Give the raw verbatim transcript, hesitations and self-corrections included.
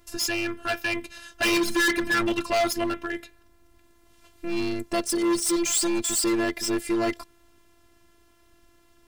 It's the same, I think. I think it was very comparable to Klaus Limit Break. Mm, that's it's interesting that you say that, because I feel like